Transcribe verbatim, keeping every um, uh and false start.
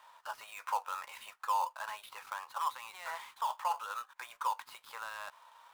that's a you problem if you've got an age difference. I'm not saying it's, yeah. it's not a problem, but you've got a particular